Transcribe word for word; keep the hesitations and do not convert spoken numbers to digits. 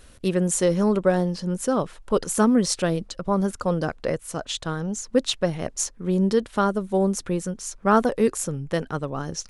Even Sir Hildebrand himself put some restraint upon his conduct at such times, which perhaps rendered Father Vaughan's presence rather irksome than otherwise.